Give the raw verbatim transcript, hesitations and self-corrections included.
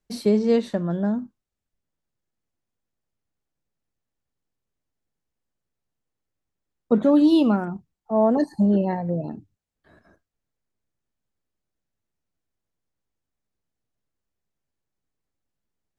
学些什么呢？我周易吗？哦，那挺厉害的呀。